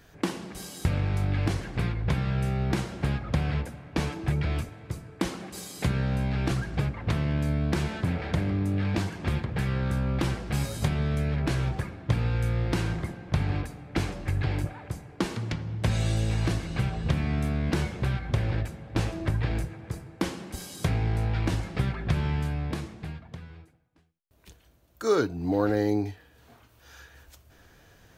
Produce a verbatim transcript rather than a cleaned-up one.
Good morning.